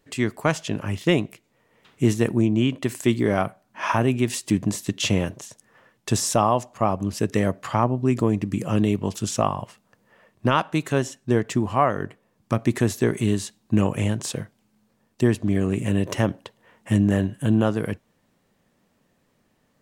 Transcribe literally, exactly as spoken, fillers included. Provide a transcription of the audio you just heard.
to your question, I think, is that we need to figure out how to give students the chance to solve problems that they are probably going to be unable to solve. Not because they're too hard, but because there is no answer. There's merely an attempt, and then another attempt.